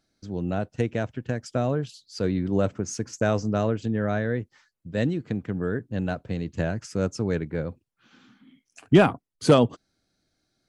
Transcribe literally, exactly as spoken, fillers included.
will not take after-tax dollars. So you left with six thousand dollars in your I R A, then you can convert and not pay any tax. So that's a way to go. Yeah. So